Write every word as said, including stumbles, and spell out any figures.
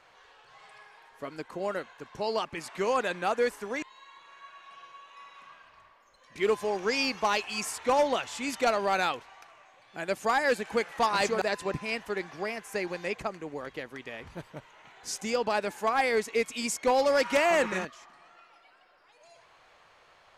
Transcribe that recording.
From the corner, the pull-up is good, another three. Beautiful read by Escola. She's got to run out. And the Friars a quick five. I'm sure that's what Hanford and Grant say when they come to work every day. Steal by the Friars. It's Escola again.